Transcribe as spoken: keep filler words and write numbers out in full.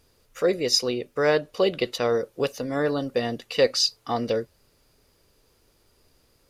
Previously, Brad played guitar with the Maryland band Kix on their